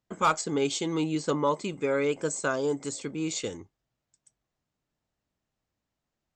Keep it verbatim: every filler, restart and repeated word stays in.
approximation, we use a multivariate Gaussian distribution.